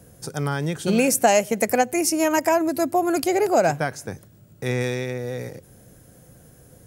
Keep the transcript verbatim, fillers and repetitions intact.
Να ανοίξουμε... Λίστα έχετε κρατήσει για να κάνουμε το επόμενο και γρήγορα? Κοιτάξτε. Ε...